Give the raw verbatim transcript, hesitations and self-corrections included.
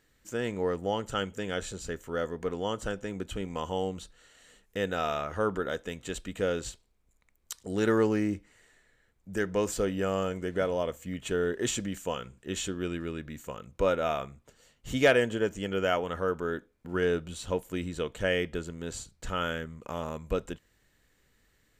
thing, or a long time thing. I shouldn't say forever, but a long time thing between Mahomes and uh, Herbert. I think just because literally they're both so young, they've got a lot of future. It should be fun. It should really, really be fun. But um, he got injured at the end of that one. Herbert ribs. Hopefully he's okay. Doesn't miss time. Um, but the